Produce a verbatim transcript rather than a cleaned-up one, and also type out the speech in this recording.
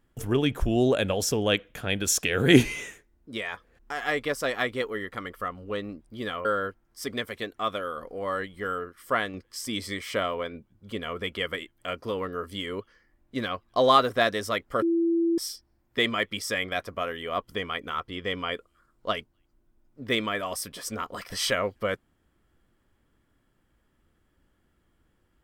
really cool and also like kind of scary. Yeah. I, I guess I, I get where you're coming from when, you know, your significant other or your friend sees your show and, you know, they give a, a glowing review. You know, a lot of that is like, per- they might be saying that to butter you up. They might not be. They might, like, they might also just not like the show, but